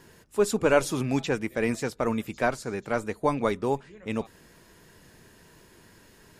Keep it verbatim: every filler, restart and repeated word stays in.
fue superar sus muchas diferencias para unificarse detrás de Juan Guaidó en